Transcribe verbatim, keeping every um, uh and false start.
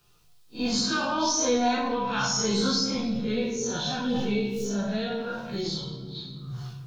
Ils seront célèbres par ses austérités, sa charité, sa verve, les autres.